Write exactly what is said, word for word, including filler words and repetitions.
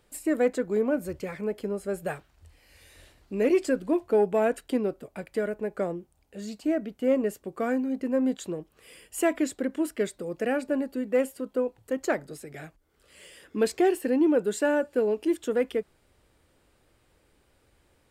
вече го имат за тяхна кинозвезда. Наричат го кълбоят в киното, актьорът на кон. Житие битие неспокойно и динамично, сякаш препускащо от раждането и детството, та чак до сега. Мъжкар с ранима душа, талантлив човек е